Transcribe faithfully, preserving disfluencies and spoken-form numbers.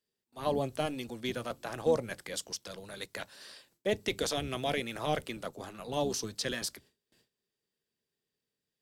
Mä haluan tämän niin kuin viitata tähän Hornet-keskusteluun, eli pettikö Sanna Marinin harkinta, kun hän lausui Zelenski